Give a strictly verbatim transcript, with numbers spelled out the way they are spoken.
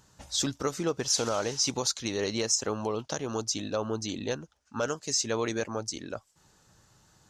Sul profilo personale si può scrivere di essere un volontario Mozilla o Mozillian, ma non che si lavori per Mozilla.